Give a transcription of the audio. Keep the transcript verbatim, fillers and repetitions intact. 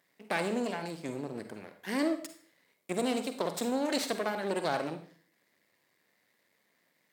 ടൈമിങ്ങിലാണ് ഈ ഹ്യൂമർ നിൽക്കുന്നത്. ആൻഡ് ഇതിനെനിക്ക് കുറച്ചും കൂടി ഇഷ്ടപ്പെടാനുള്ളൊരു കാരണം